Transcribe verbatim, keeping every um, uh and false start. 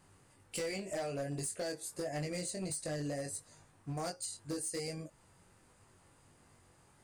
Kevin Eldon describes the animation style as much the same